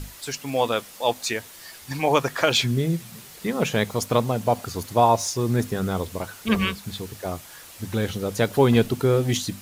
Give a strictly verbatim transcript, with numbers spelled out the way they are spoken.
също мога да е опция. Не мога да кажа. Ми, имаше някаква странна бабка с това, аз наистина не разбрах. Mm-hmm. В смисъл така да гледаш назад. Сега какво и ние тук, виж си,